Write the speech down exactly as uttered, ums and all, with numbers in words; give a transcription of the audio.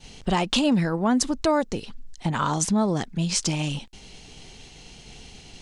But I came here once with Dorothy, and Ozma let me stay.